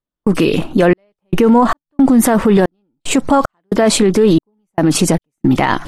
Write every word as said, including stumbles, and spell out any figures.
국이 연례 대규모 합동군사훈련인 슈퍼 가루다 쉴드 이천이십삼을 시작했습니다.